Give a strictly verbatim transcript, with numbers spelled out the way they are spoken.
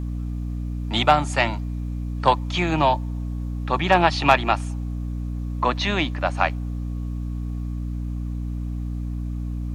にばん線特急の扉が閉まります。ご注意ください。